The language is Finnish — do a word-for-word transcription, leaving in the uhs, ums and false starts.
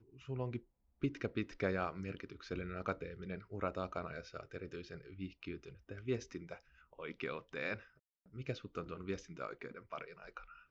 sulla onkin pitkä, pitkä ja merkityksellinen akateeminen ura takana ja sä oot erityisen vihkiytynyt tähän viestintäoikeuteen. Mikä sut on tuon viestintäoikeuden parin aikana?